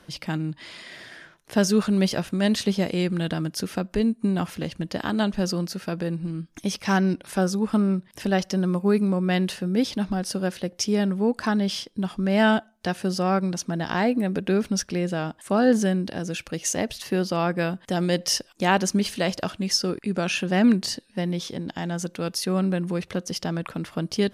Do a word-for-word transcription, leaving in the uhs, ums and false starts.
Ich kann versuchen, mich auf menschlicher Ebene damit zu verbinden, auch vielleicht mit der anderen Person zu verbinden. Ich kann versuchen, vielleicht in einem ruhigen Moment für mich nochmal zu reflektieren, wo kann ich noch mehr dafür sorgen, dass meine eigenen Bedürfnisgläser voll sind, also sprich Selbstfürsorge, damit ja, das mich vielleicht auch nicht so überschwemmt, wenn ich in einer Situation bin, wo ich plötzlich damit konfrontiert